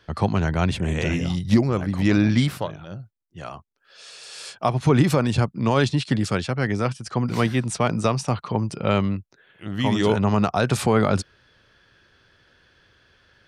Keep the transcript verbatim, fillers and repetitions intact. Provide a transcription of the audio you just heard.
Da kommt man ja gar nicht mehr hinterher. Ey, Junge, da wie wir liefern, ne? Ja. Apropos liefern, ich habe neulich nicht geliefert. Ich habe ja gesagt, jetzt kommt immer jeden zweiten Samstag kommt, ähm, Video. kommt äh, nochmal eine alte Folge als